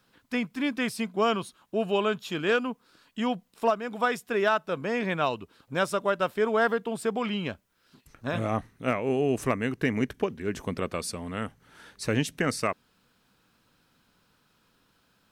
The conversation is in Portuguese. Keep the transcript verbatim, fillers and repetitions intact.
Tem trinta e cinco anos o volante chileno e o Flamengo vai estrear também, Reinaldo, nessa quarta-feira o Everton Cebolinha. Né? É, é, o Flamengo tem muito poder de contratação, né? Se a gente pensar